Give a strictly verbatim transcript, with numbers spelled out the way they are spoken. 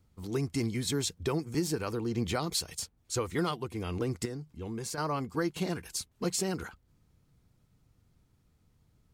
LinkedIn users don't visit other leading job sites. So if you're not looking on LinkedIn, you'll miss out on great candidates like Sandra.